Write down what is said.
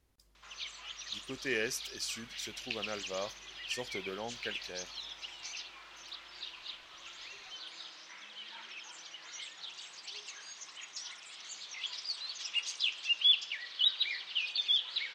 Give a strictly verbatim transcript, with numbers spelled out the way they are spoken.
Du côté est et sud se trouve un alvar, sorte de lande calcaire.